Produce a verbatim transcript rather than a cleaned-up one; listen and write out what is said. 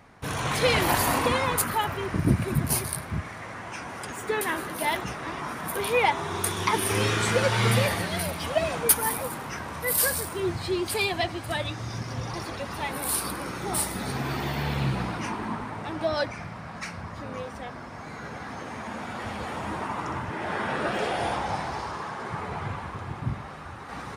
Two. Stone Age coffee pieces. Stone out again. But here, every trip, every trip, everybody. That's perfectly cheesy of everybody. That's a good sign. I'm good. For me, so.